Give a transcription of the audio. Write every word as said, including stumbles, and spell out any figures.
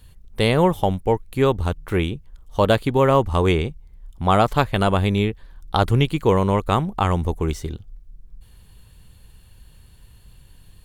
তেওঁৰ সম্পৰ্কীয় ভাতৃ সদাশিৱৰাও ভাৱে মাৰাঠা সেনাবাহিনীৰ আধুনিকীকৰণৰ কাম আৰম্ভ কৰিছিল।